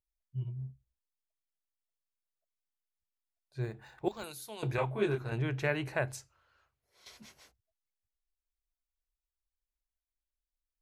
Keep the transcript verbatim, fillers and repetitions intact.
嗯，对，我可能送的比较贵的，可能就是 Jellycat。